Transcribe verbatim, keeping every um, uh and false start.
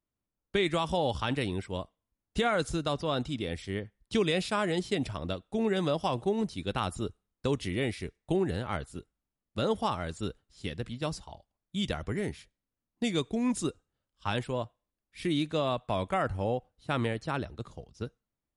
被抓后，韩振营说，第二次到作案地点时，就连杀人现场的工人文化宫几个大字都只认识工人二字，文化二字写得比较草，一点不认识。那个工字，韩说是一个宝盖头下面加两个口子。